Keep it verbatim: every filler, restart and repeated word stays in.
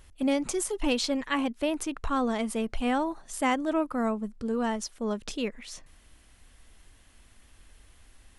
In anticipation, I had fancied Paula as a pale, sad little girl with blue eyes full of tears.